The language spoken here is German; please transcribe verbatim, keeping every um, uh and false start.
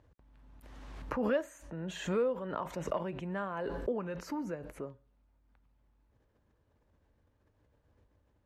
Puristen schwören auf das Original ohne Zusätze.